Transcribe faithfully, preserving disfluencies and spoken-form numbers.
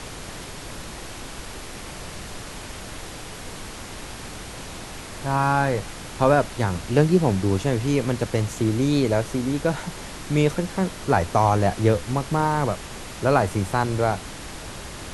ใช่เพราะแบบอย่างเรื่องที่ผมดูใช่ไหมพี่มันจะเป็นซีรีส์แล้วซีรีส์ก็มีค่อนข้างหลายตอนแหละเยอะมากๆแบบแล้วหลายซีซั่นด้วย